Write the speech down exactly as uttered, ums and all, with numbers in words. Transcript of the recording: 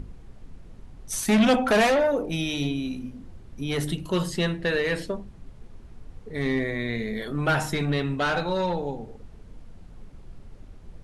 Sí lo creo y, y estoy consciente de eso. Eh, más sin embargo,